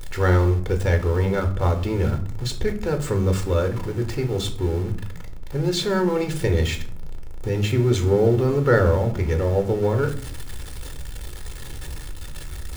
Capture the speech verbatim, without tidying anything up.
Drowned Pythagorina Paudina was picked up from the flood with a tablespoon, and the ceremony finished. Then she was rolled on the barrel to get all the water